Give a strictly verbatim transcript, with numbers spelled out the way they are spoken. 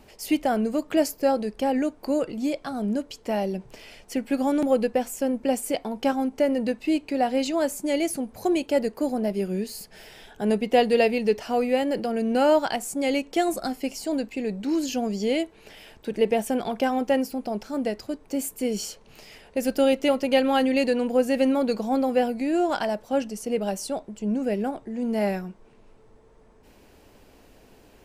suite à un nouveau cluster de cas locaux liés à un hôpital. C'est le plus grand nombre de personnes placées en quarantaine depuis que la région a signalé son premier cas de coronavirus. Un hôpital de la ville de Taoyuan, dans le nord, a signalé quinze infections depuis le douze janvier. Toutes les personnes en quarantaine sont en train d'être testées. Les autorités ont également annulé de nombreux événements de grande envergure à l'approche des célébrations du Nouvel An lunaire.